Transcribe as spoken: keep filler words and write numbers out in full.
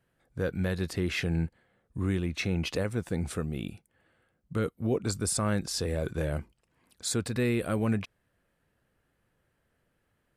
that meditation really changed everything for me. But what does the science say out there? So today I want to